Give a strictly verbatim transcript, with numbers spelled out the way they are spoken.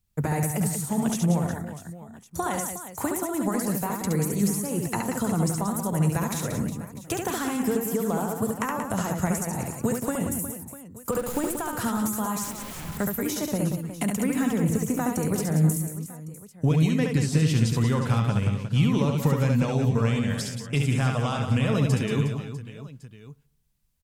bags, and so much more. Plus, Quince only works with factories that use safe, ethical, and responsible manufacturing. Get the high-end goods you'll love without the high price tag with Quince. Go to quince.com slash for free shipping and three hundred sixty-five day returns. When you make decisions for your company, you look for the no-brainers. If you have a lot of mailing to do,